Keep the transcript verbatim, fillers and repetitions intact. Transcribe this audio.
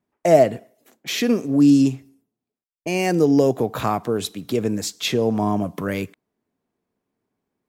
Ed, shouldn't we and the local coppers be giving this chill mom a break?